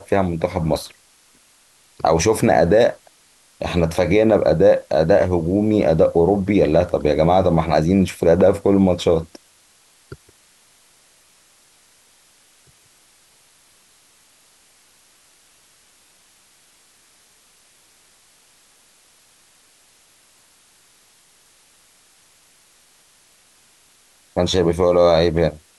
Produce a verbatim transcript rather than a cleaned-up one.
فيها منتخب مصر، او شفنا اداء احنا اتفاجئنا باداء اداء هجومي، اداء اوروبي. لا طب يا جماعه، طب ما احنا عايزين نشوف الاداء في كل الماتشات. ما كانش هيبقى فيه ولا عيب يعني.